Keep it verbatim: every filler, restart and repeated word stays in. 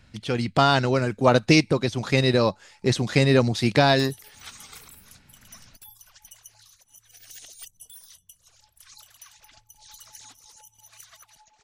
el choripán, o bueno, el cuarteto, que es un género, es un género musical.